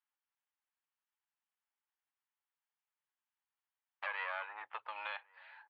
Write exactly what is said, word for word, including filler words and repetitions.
अरे यार, ये तो तुमने